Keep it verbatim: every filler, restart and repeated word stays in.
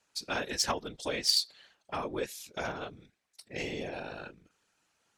uh, is held in place uh, with um, a um,